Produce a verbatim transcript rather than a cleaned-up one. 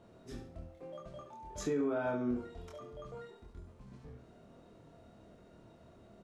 to um,